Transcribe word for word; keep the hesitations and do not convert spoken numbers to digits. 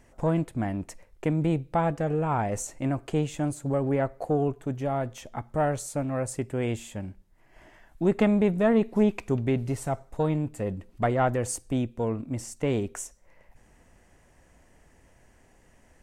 Appointment can be bad allies in occasions where we are called to judge a person or a situation. We can be very quick to be disappointed by others people's mistakes.